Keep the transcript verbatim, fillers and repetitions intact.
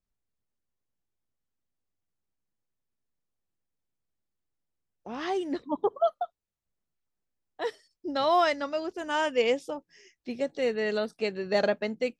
Ay, no, no, no me gusta nada de eso. Fíjate, de los que de, de repente